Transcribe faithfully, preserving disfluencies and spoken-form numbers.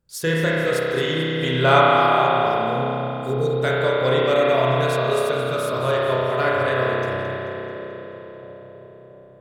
ସେ ତାଙ୍କ ସ୍ତ୍ରୀ, ପିଲା, ମା, ମାମୁଁ ଏବଂ ତାଙ୍କ ପରିବାରର ଅନ୍ୟ ସଦସ୍ୟଙ୍କ ସହ ଏକ ଭଡ଼ା ଘରେ ରହୁଥିଲେ।